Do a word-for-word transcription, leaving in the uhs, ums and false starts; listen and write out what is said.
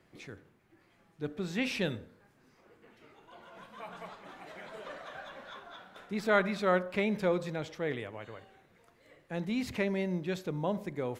Sure. The position. These are, these are cane toads in Australia, by the way. And these came in just a month ago